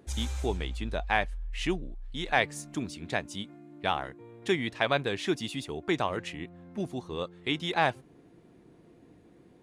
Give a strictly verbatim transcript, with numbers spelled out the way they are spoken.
一或美军的 F 十五 E X 重型战机。然而，这与台湾的设计需求背道而驰，不符合 A D F